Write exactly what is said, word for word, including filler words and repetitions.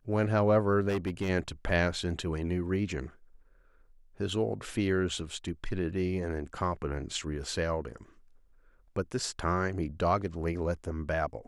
When, however, they began to pass into a new region, his old fears of stupidity and incompetence reassailed him. But this time he doggedly let them babble.